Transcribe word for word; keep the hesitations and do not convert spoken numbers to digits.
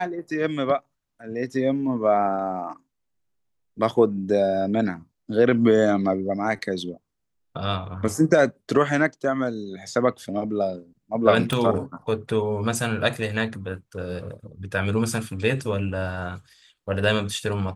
الاي تي ام بقى، الاي تي ام باخد آه، منها غير ب- ما بيبقى معاك كاش بقى. اه. بس انت هتروح هناك تعمل حسابك في مبلغ طب مبلغ انتوا محترم. كنتوا مثلا الاكل هناك بت... بتعملوه مثلا في البيت، ولا ولا دايما بتشتروا من